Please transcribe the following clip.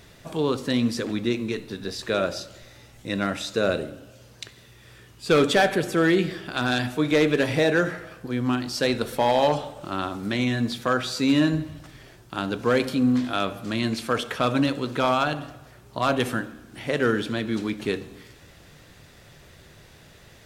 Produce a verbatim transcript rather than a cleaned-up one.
A couple of things that we didn't get to discuss in our study. So chapter three, uh, if we gave it a header, we might say the fall, uh, man's first sin, uh, the breaking of man's first covenant with God. A lot of different headers maybe we could